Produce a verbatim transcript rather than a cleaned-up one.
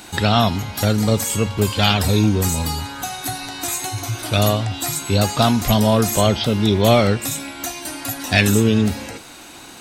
राम सर्वत्र प्रचार हरिव मम. So we have come from all parts of the world and doing